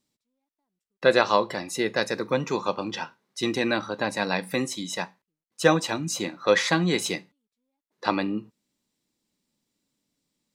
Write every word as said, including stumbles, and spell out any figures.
大家好，感谢大家的关注和捧场。今天呢，和大家来分析一下交强险和商业险，它们